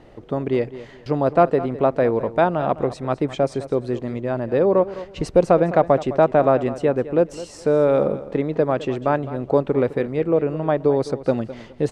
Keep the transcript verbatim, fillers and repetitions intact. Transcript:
octombrie jumătate din plata europeană, aproximativ șase sute optzeci de milioane de euro și sper să avem capacitatea la agenția de plăți să trimitem acești bani în conturile fermierilor în numai două săptămâni. Este